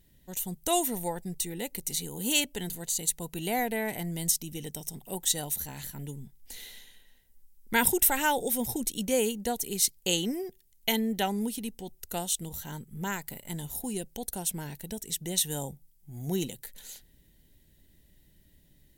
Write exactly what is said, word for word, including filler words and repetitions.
Een soort van toverwoord natuurlijk. Het is heel hip en het wordt steeds populairder en mensen die willen dat dan ook zelf graag gaan doen. Maar een goed verhaal of een goed idee, dat is één. En dan moet je die podcast nog gaan maken. En een goede podcast maken, dat is best wel moeilijk.